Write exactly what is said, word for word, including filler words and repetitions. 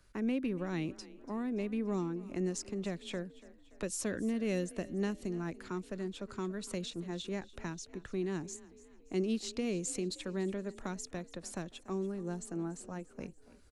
I may be right, or I may be wrong in this conjecture, but certain it is that nothing like confidential conversation has yet passed between us, and each day seems to render the prospect of such only less and less likely.